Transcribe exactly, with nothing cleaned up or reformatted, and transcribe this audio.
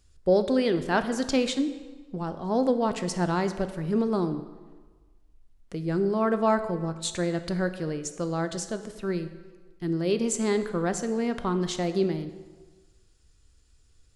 boldly and without hesitation, while all the watchers had eyes but for him alone. The young Lord of Arkell walked straight up to Hercules, the largest of the three, and laid his hand caressingly upon the shaggy mane.